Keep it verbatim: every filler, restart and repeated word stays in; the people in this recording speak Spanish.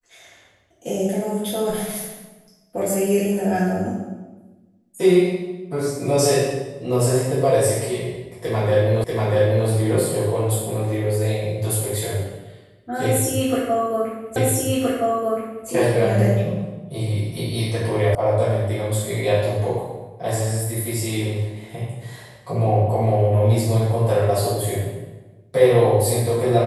Eh, tengo mucho por seguir indagando, ¿no? Sí, pues no sé, no sé si te parece que, que te mandé algunos libros. Yo conozco unos libros de introspección Ay, que, sí, por favor. que Sí, ayudan mucho y, y, y te podría para también, digamos que guiarte un poco. A veces es difícil como, como uno mismo encontrar la solución, pero siento que la